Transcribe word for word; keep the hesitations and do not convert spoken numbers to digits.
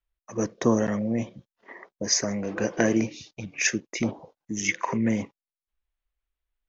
abatoranywe wasangaga ari incuti zikomeye